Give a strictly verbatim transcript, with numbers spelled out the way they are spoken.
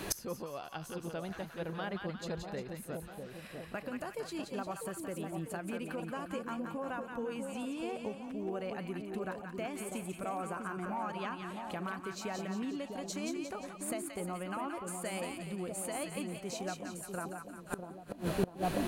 Posso assolutamente affermare con certezza. Raccontateci la vostra esperienza. Vi ricordate ancora poesie oppure addirittura testi di prosa a memoria? Chiamateci al mille trecento sette nove nove sei due sei e diteci la vostra.